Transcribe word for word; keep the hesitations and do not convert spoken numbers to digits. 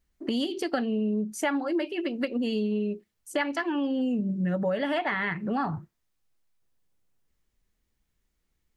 tí, chứ còn xem mỗi mấy cái vịnh vịnh thì xem chắc nửa buổi là hết à, đúng không?